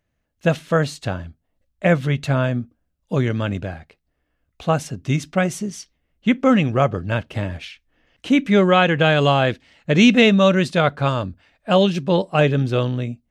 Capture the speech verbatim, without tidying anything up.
The first time, every time, or your money back. Plus, at these prices, you're burning rubber, not cash. Keep your ride or die alive at ebay motors dot com. Eligible items only.